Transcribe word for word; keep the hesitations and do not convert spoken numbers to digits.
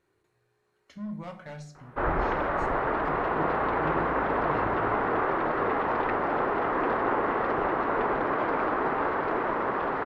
Two workers in blue shirts